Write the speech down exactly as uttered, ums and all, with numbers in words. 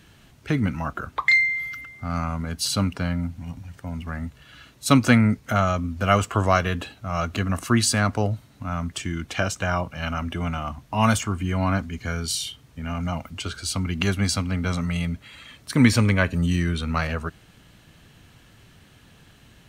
pigment marker. Um, it's something, oh, my phone's ringing, something um, that I was provided, uh, given a free sample um, to test out, and I'm doing a honest review on it because, you know, I'm not, just because somebody gives me something doesn't mean it's going to be something I can use in my every